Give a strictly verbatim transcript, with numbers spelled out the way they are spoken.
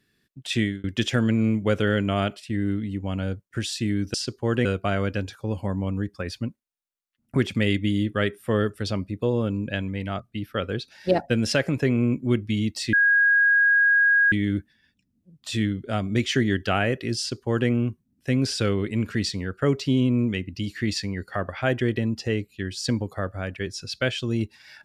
to determine whether or not you, you want to pursue the supporting the bioidentical hormone replacement, which may be right for, for some people and, and may not be for others. Yeah. Then the second thing would be to to, to um, make sure your diet is supporting things. So increasing your protein, maybe decreasing your carbohydrate intake, your simple carbohydrates especially,